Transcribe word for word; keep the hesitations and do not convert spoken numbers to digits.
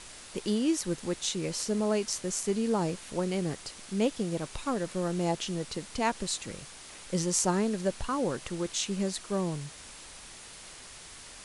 The ease with which she assimilates the city life when in it, making it a part of her imaginative tapestry, is a sign of the power to which she has grown.